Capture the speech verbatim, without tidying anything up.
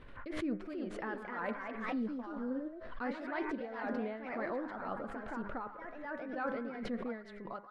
If you please, as I, I should like to be allowed to manage my own child as I see proper, without any interference from others.